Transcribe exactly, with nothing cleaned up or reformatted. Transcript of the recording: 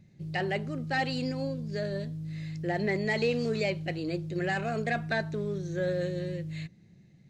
Dalla curtarinus, la menna le moglie per inettum la randra patus.